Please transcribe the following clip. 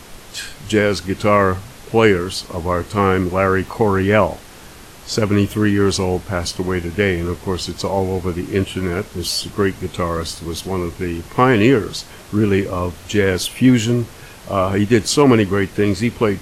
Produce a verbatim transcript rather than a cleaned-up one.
jazz guitar players of our time, Larry Coryell, seventy-three years old, passed away today, and of course it's all over the internet. This great guitarist was one of the pioneers, really, of jazz fusion. Uh, he did so many great things. He played